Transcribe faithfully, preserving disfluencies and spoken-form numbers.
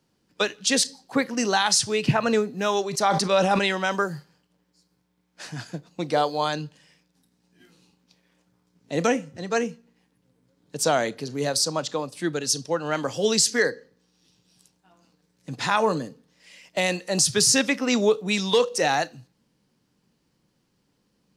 But just quickly last week, how many know what we talked about? How many remember? We got one. Anybody? Anybody? It's all right because we have so much going through, but it's important to remember Holy Spirit. Empowerment. Empowerment. And, and specifically what we looked at